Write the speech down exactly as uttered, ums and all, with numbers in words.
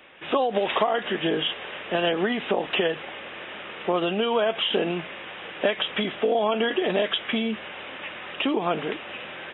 Fillable cartridges and a refill kit for the new Epson X P four hundred and X P two hundred.